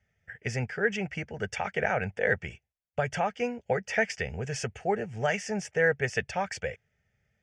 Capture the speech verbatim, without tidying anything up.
is encouraging people to talk it out in therapy by talking or texting with a supportive licensed therapist at Talkspace.